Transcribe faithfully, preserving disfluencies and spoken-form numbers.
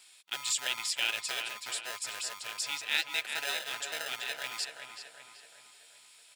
I'm just Randy Scott at Sports Center sometimes. He's at Nick Friedel on Twitter. I'm at Randy Scott.